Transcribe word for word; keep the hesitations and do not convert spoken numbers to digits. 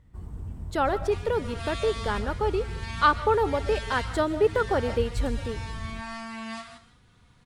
ଚଳଚ୍ଚିତ୍ର ଗୀତଟି ଗାନ କରି ଆପଣ ମୋତେ ଆଚମ୍ବିତ କରିଦେଇଛନ୍ତି।